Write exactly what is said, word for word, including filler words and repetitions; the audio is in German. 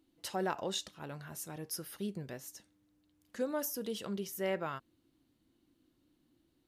tolle Ausstrahlung hast, weil du zufrieden bist? Kümmerst du dich um dich selber?